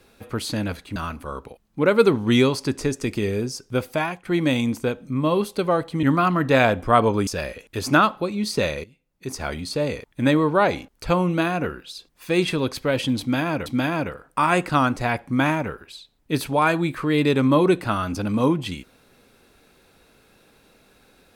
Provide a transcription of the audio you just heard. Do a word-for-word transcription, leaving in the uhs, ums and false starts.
percent of nonverbal. Whatever the real statistic is, the fact remains that most of our community, your mom or dad probably say, it's not what you say, it's how you say it. And they were right. Tone matters. Facial expressions matter. matter. Eye contact matters. It's why we created emoticons and emojis.